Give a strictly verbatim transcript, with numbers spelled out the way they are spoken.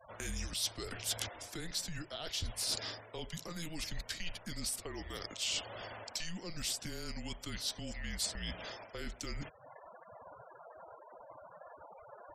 any respect. Thanks to your actions, I'll be unable to compete in this title match. Do you understand what this gold means to me? I have done